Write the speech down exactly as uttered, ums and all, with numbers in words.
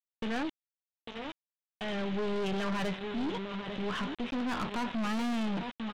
ولو هرسيه وحطيه كده قطعت معاه